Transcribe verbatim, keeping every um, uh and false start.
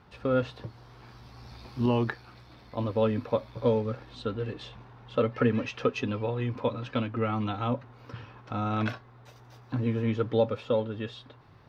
First, lug on the volume pot over so that it's sort of pretty much touching the volume pot. That's going to ground that out. Um, and you're going to use a blob of solder just